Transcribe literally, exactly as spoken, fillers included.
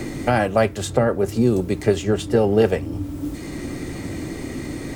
I'd like to start with you because you're still living.